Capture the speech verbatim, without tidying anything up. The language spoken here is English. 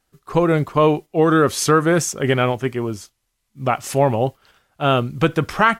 quote unquote order of service. Again, I don't think it was that formal. Um, but the practice